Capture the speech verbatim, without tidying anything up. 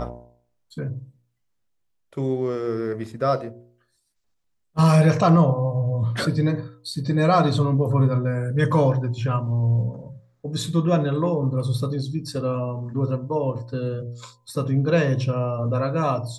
Sì. Tu eh, visitati? Ah, in realtà no, siti, ne- siti nerari sono un po' fuori dalle mie corde, diciamo. Ho vissuto due anni a Londra, sono stato in Svizzera due o tre volte, sono stato in Grecia da ragazzo.